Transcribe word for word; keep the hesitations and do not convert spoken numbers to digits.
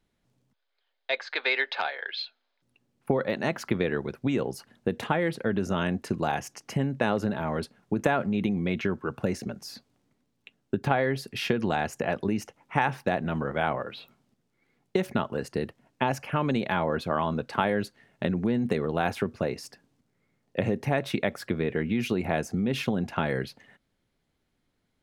Excavator tires. For an excavator with wheels, the tires are designed to last ten thousand hours without needing major replacements. The tires should last at least half that number of hours. If not listed, ask how many hours are on the tires and when they were last replaced. A Hitachi excavator usually has Michelin tires